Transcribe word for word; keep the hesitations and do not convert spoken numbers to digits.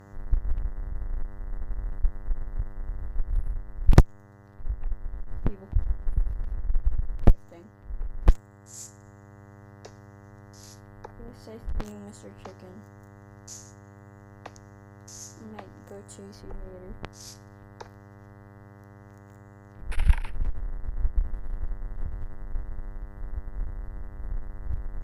Safe being Mister Chicken. I might go chase you later.